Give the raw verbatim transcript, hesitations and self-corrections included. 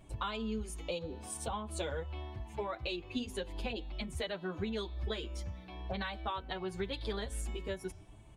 I used a saucer for a piece of cake instead of a real plate. And I thought that was ridiculous because